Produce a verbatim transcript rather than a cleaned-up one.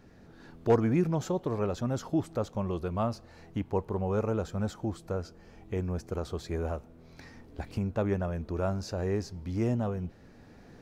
por vivir nosotros relaciones justas con los demás y por promover relaciones justas en nuestra sociedad. La quinta bienaventuranza es bienaventurado